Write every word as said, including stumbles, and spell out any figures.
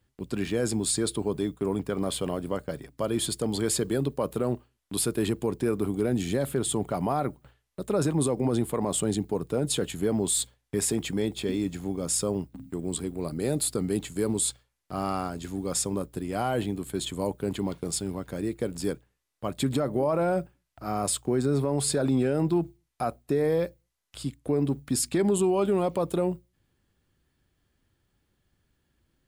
no trigésimo sexto Rodeio Crioulo Internacional de Vacaria. Para isso, estamos recebendo o patrão do C T G Porteira do Rio Grande, Jefferson Camargo, para trazermos algumas informações importantes. Já tivemos recentemente aí a divulgação de alguns regulamentos, também tivemos a divulgação da triagem do Festival Cante Uma Canção em Vacaria. Quer dizer, a partir de agora, as coisas vão se alinhando até que quando pisquemos o olho, não é, patrão?